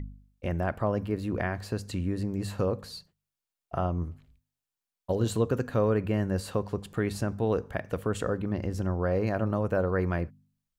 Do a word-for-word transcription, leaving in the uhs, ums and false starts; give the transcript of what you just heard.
and that probably gives you access to using these hooks. Um, I'll just look at the code. Again, this hook looks pretty simple. It, the first argument is an array. I don't know what that array might be.